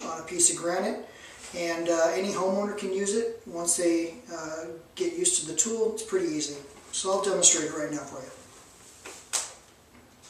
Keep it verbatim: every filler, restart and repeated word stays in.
on a piece of granite, and uh, any homeowner can use it once they uh, get used to the tool. It's pretty easy. So I'll demonstrate it right now for you.